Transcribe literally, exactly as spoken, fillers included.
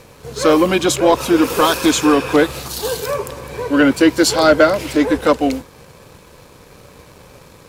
So let me just walk through the practice real quick. We're going to take this hive out and take a couple